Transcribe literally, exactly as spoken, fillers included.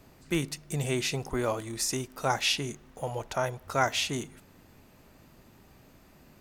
Beat in Haitian Creole, you say clasher. One more time, clasher.